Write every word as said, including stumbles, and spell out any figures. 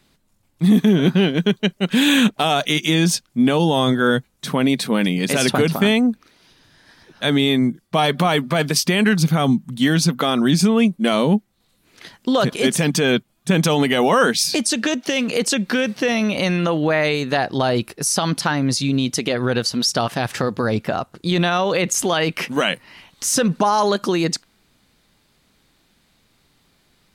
uh, it is no longer twenty twenty. Is it's that a good thing? I mean, by by by the standards of how years have gone recently, no. Look, they tend to tend to only get worse. It's a good thing. It's a good thing in the way that, like, sometimes you need to get rid of some stuff after a breakup. You know, it's like right. Symbolically, it's